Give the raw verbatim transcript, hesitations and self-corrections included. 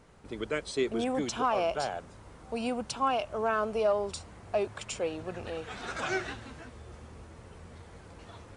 Would that see it was you would good, tie it. Bad? Well, you would tie it around the old oak tree, wouldn't you?